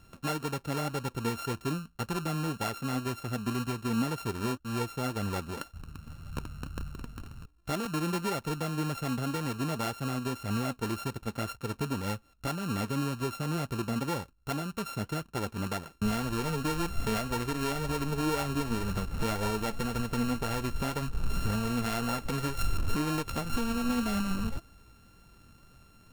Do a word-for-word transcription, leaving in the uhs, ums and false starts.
මල්ගොඩ කලාබද ප්‍රදේශයකින් අතුරුදන් වූ වාසනාගේ සහ බිලිඳියගේ මලසිරුරු ඊයේ සොයාගනු ලැබුවා. තම බිලිඳියගේ අතුරුදන් වීම සම්බන්ධයෙන් එදින වාසනාගේ සැමියා පොලිසියට ප්‍රකාශ කර තිබුණේ තම නැගණියගේ සැමියා පිළිබඳව තමන්ට සැකයක් පවතින බව. ඥාන විවරණ ඉදිරියේ එයන් පොලිසිය ගියාම පොලිසිය කිව්වා අංගින් වෙනවා. එයා ගොඩක් වෙනට මෙතන ඉන්න පහයි ඉස්සරහට මම ඉන්නේ හානාත්මක ඉන්නේ පස්සේ නෑ නෑ